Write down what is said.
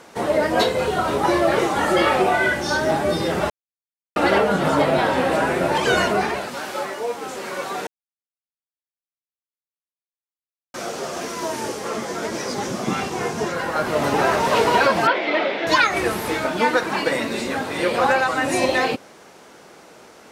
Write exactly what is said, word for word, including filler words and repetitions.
Allungati bene, io, io vado dalla manina.